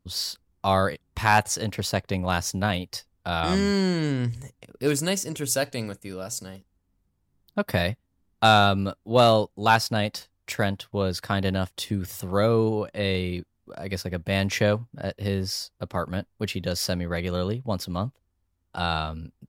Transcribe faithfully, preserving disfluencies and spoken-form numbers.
our paths intersecting last night. Um, mm, it was nice intersecting with you last night. Okay. Um, well, last night, Trent was kind enough to throw a, I guess, like a band show at his apartment, which he does semi-regularly, once a month. Um,